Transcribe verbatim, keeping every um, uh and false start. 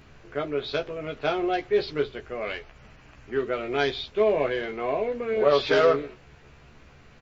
Come to settle in a town like this, Mister Corey. You've got a nice store here and all, but... Well, Sheriff,